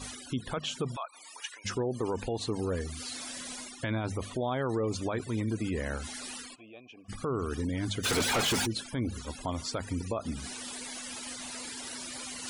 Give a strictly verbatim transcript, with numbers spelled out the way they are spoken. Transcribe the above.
He touched the button which controlled the repulsive rays, and as the flyer rose lightly into the air, the engine purred in answer to the touch of his finger upon a second button.